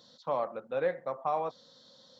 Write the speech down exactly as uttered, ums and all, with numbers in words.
છ એટલે દરેક તફાવત